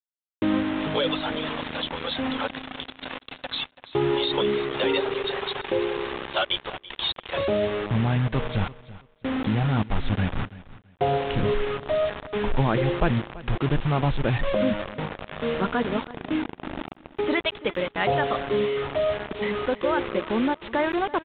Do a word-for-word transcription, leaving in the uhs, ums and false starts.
親子さんにんが乗った乗用車のトラックに乗り込まれていたし、西本に荷台で発見されました。ダビッドは歴史以来。お前にとっちゃ嫌な場所だよ。けど、ここはやっぱり特別な場所で。うん、わかるよ。連れてきてくれてありがとう。ずっと怖くてこんな近寄れなかった。